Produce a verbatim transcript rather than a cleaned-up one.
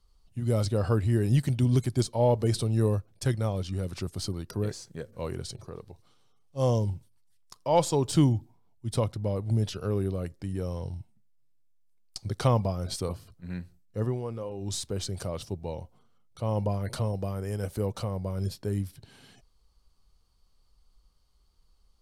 you guys got hurt here, and you can do look at this all based on your technology you have at your facility, correct? Yes, yeah. Oh, yeah, that's incredible. Um, also, too, we talked about, we mentioned earlier, like the um, the combine stuff. Mm-hmm. Everyone knows, especially in college football, combine, combine, the N F L combine, it's they've